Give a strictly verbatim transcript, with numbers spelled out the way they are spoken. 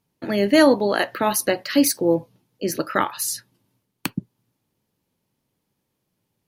Currently available at Prospect High School is lacrosse.